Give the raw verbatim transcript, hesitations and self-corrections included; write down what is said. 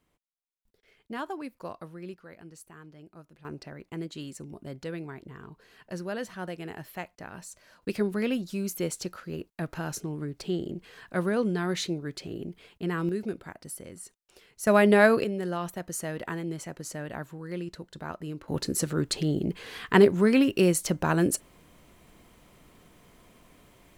Now that we've got a really great understanding of the planetary energies and what they're doing right now, as well as how they're going to affect us, we can really use this to create a personal routine, a real nourishing routine in our movement practices. So I know in the last episode and in this episode, I've really talked about the importance of routine, and it really is to balance